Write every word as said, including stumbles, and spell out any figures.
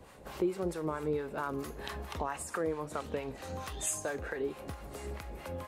These ones remind me of um, ice cream or something. So pretty.